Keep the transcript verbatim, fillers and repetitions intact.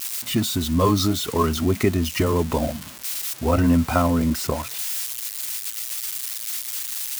Just as Moses or as wicked as Jeroboam. What an empowering thought.